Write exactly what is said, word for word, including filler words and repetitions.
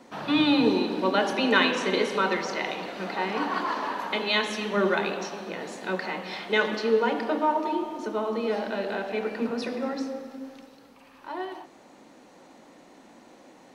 Hmm, well, let's be nice. It is Mother's Day, okay? And yes, you were right. Yes, okay. Now, do you like Vivaldi? Is Vivaldi a, a, a favorite composer of yours?